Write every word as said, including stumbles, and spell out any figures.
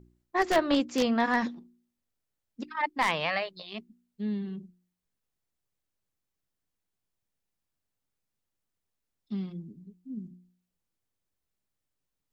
น่าจะมีจริงนะคะญาติไหนอะไรอย่างงี้อืมอืม